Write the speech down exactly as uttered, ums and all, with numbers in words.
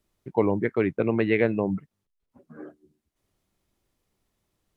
Colombia, que ahorita no me llega el nombre.